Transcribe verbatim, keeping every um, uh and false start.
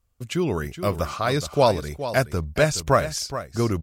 Jewelry of the highest quality at the best price. Go to